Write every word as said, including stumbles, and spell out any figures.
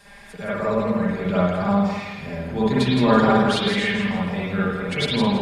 at relevant radio dot com, and we'll continue our conversation on anger in just a moment.